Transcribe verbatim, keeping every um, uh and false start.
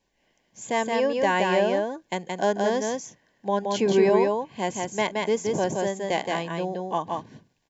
Samuel Dyer and Ernest Monteiro has met this person that I know of.